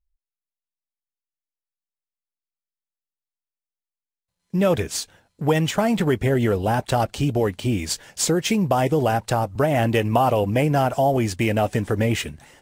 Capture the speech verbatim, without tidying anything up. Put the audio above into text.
Notice, when trying to repair your laptop keyboard keys, searching by the laptop brand and model may not always be enough information.